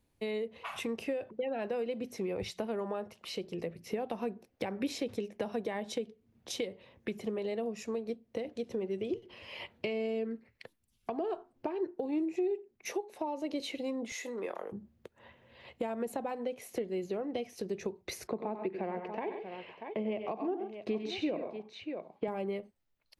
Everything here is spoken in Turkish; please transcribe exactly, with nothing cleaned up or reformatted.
Çünkü genelde öyle bitmiyor. İş daha romantik bir şekilde bitiyor. Daha yani bir şekilde daha gerçekçi bitirmeleri hoşuma gitti. Gitmedi değil. Ee, Ama ben oyuncuyu çok fazla geçirdiğini düşünmüyorum. Yani mesela ben Dexter'da izliyorum. Dexter de çok psikopat bir karakter. Ee, ama geçiyor. Yani